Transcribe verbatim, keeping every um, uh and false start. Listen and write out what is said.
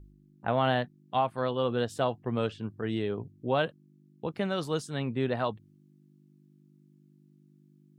I want to offer a little bit of self-promotion for you. What what can those listening do to help?